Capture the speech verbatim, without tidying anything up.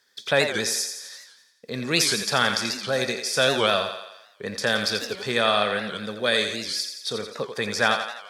played this in recent times. He's played it so well in terms of the P R and, and the way he's sort of put things out